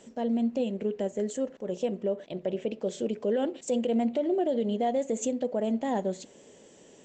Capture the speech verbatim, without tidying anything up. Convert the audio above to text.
principalmente en rutas del sur. Por ejemplo, en Periférico Sur y Colón se incrementó el número de unidades de ciento cuarenta a doscientos.